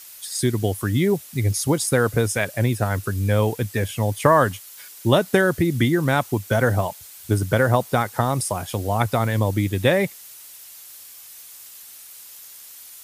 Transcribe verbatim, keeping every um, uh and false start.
suitable for you. You can switch therapists at any time for no additional charge. Let therapy be your map with BetterHelp. Visit betterhelp.com slash locked on MLB today